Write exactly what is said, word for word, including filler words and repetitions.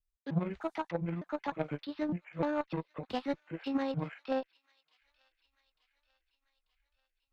埋ること止めることができずに、フロアをちょっと削ってしまいまして。